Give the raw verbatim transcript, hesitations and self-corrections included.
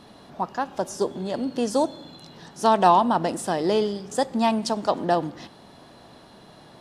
hoặc các vật dụng nhiễm virus. Do đó mà bệnh sởi lên rất nhanh trong cộng đồng.